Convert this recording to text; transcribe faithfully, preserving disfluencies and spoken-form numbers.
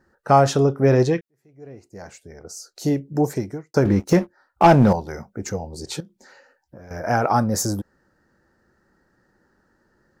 karşılık verecek bir figüre ihtiyaç duyarız. Ki bu figür tabii ki anne oluyor birçoğumuz için. Eğer annesiz